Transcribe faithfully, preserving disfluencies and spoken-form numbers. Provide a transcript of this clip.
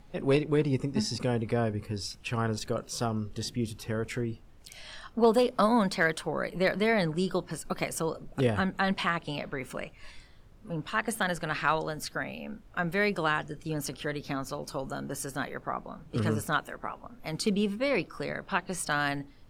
Where, where do you think this is going to go? Because China's got some disputed territory. Well, they own territory. They're they're in legal pos- Okay, so yeah. I'm unpacking it briefly. I mean, Pakistan is going to howl and scream. I'm very glad that the U N Security Council told them this is not your problem, because mm-hmm. it's not their problem. And to be very clear, Pakistan